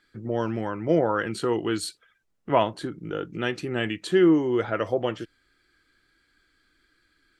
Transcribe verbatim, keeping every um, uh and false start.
more and more and more. And so it was, well, to uh, nineteen ninety-two had a whole bunch of